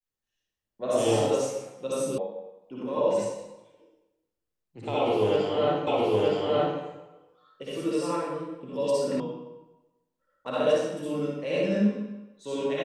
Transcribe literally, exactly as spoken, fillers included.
Was Also, was was du du brauchst? ein Kabel so erstmal, Kabel so erstmal. Ich würde sagen, du brauchst 'ne Am besten so 'nen engen so 'n